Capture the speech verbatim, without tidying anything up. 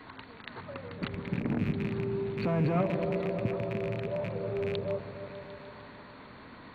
Signs up.